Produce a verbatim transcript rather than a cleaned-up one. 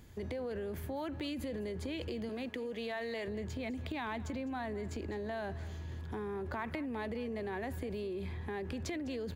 வந்துட்டு ஒரு four piece இருந்துச்சு. இதுவுமே டூ ரியாலில் இருந்துச்சு. எனக்கே ஆச்சரியமாக இருந்துச்சு. நல்லா காட்டன் மாதிரி இருந்தனால சரி கிச்சனுக்கு யூஸ்